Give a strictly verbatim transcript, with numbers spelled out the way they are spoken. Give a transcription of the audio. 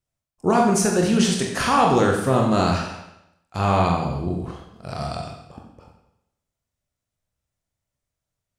Robin said that he was just a cobbler from, uh, uh, uh,